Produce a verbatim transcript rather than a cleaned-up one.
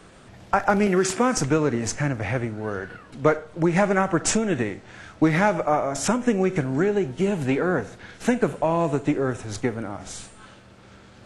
I, I mean, responsibility is kind of a heavy word, but we have an opportunity. We have uh, something we can really give the earth. Think of all that the earth has given us.